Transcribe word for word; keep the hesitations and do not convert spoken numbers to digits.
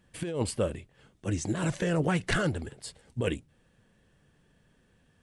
film study, but he's not a fan of white condiments. But he